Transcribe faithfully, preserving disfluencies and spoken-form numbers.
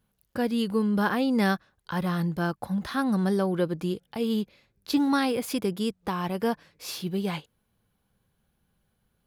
ꯀꯔꯤꯒꯨꯝꯕ ꯑꯩꯅ ꯑꯔꯥꯟꯕ ꯈꯣꯡꯊꯥꯡ ꯑꯃ ꯂꯧꯔꯕꯗꯤ ꯑꯩ ꯆꯤꯡꯃꯥꯏ ꯑꯁꯤꯗꯒꯤ ꯇꯥꯔꯒ ꯁꯤꯕ ꯌꯥꯏ꯫